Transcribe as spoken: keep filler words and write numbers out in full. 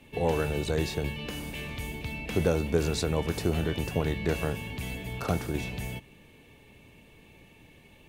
organization who does business in over two hundred twenty different countries.